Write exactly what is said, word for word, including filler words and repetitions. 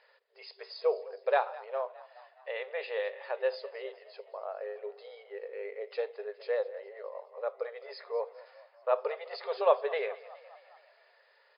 di spessore, bravi, no? E invece adesso vedi, insomma, Elodie e, e gente del genere, io rabbrividisco, rabbrividisco solo a vederli.